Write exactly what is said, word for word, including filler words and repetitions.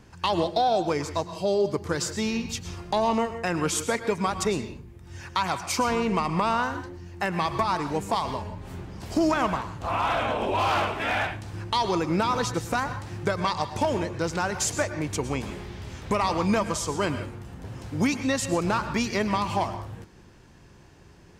I will always uphold the prestige, honor, and respect of my team. I have trained my mind, and my body will follow. Who am I? I'm a Wildcat. I will acknowledge the fact that my opponent does not expect me to win, but I will never surrender. Weakness will not be in my heart.